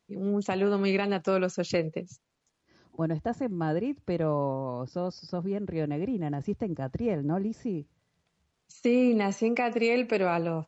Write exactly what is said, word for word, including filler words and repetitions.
Un saludo muy grande a todos los oyentes. Bueno, estás en Madrid, pero sos, sos bien rionegrina. Naciste en Catriel, ¿no, Lizzy? Sí, nací en Catriel, pero a los